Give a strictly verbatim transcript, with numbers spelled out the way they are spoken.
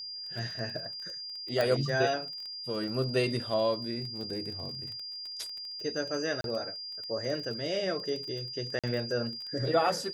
E aí eu Aí mudei, já. O foi, mudei de hobby, mudei de hobby. que tá fazendo agora? Tá correndo também ou o que que, que que tá inventando? Eu acho